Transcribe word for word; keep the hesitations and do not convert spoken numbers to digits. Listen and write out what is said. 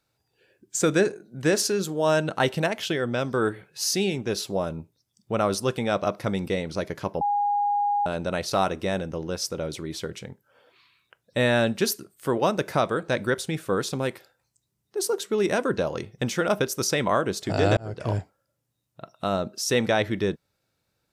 So th- this is one, I can actually remember seeing this one when I was looking up upcoming games, like a couple, and then I saw it again in the list that I was researching. And just for one, the cover, that grips me first. I'm like, this looks really Everdell-y. And sure enough, it's the same artist who did uh, Everdell. Okay. Uh, same guy who did